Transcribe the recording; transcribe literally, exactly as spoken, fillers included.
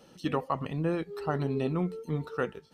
jedoch am Ende keine Nennung im Credit.